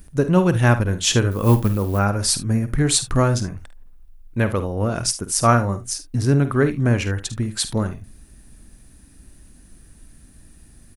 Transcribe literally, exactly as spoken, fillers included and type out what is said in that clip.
That no inhabitant should have opened a lattice may appear surprising. Nevertheless, that silence is in a great measure to be explained.